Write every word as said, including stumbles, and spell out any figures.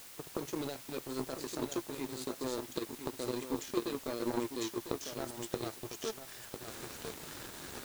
Kończymy na chwilę prezentację samczyków i wysoko tutaj pokazaliśmy trzy tylko, ale mamy tutaj około trzynastu czternastu sztuk.